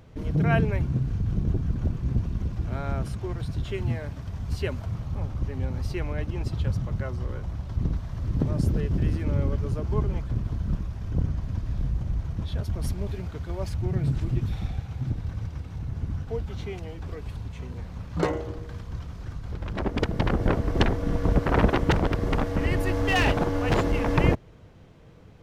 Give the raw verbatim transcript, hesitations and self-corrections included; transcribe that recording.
Нейтральный. А скорость течения семь. Ну, примерно семь и один сейчас показывает. У нас стоит резиновый водозаборник. Сейчас посмотрим, какова скорость будет по течению и против течения. тридцать пять! Почти!